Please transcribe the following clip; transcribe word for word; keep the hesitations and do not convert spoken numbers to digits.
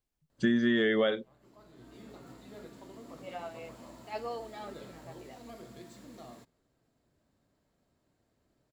Sí, sí, yo igual. Pero a ver, te hago una última rápida.